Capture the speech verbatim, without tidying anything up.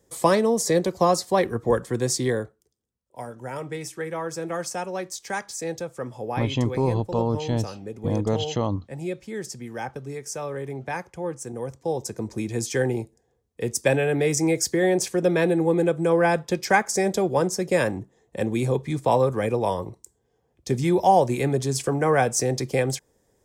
Final Santa Claus flight report for this year. Our ground-based radars and our satellites tracked Santa from Hawaii to a handful of homes on Midway Atoll, and he appears to be rapidly accelerating back towards the North Pole to complete his journey. It's been an amazing experience for the men and women of NORAD to track Santa once again, and we hope you followed right along. To view all the images from NORAD Santa Cams,